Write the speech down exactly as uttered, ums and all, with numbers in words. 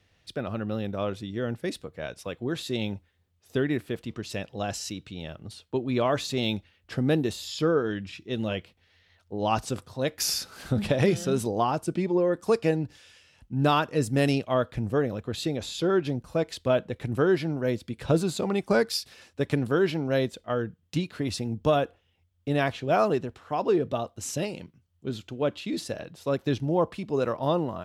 spend one hundred million dollars a year on Facebook ads. Like we're seeing thirty to fifty percent less C P Ms, but we are seeing tremendous surge in like lots of clicks. Okay. Mm-hmm. So there's lots of people who are clicking. Not as many are converting. Like we're seeing a surge in clicks, but the conversion rates, because of so many clicks, the conversion rates are decreasing, but in actuality, they're probably about the same as to what you said. It's like there's more people that are online.